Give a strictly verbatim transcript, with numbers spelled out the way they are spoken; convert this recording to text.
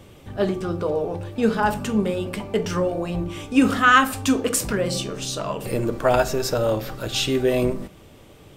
a little doll. You have to make a drawing. You have to express yourself. In the process of achieving